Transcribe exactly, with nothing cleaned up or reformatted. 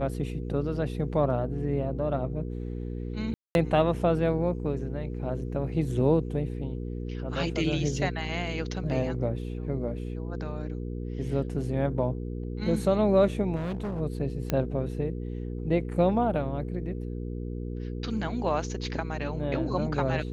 Eu assisti todas as temporadas e adorava. Hum. Tentava fazer alguma coisa, né, em casa. Então, risoto, enfim. Ai, delícia, um né? Eu também. É, eu gosto, eu gosto. Eu adoro. Risotozinho é bom. Hum. Eu só não gosto muito, vou ser sincero pra você, de camarão, acredita? Tu não gosta de camarão? É, eu amo camarão. Gosto.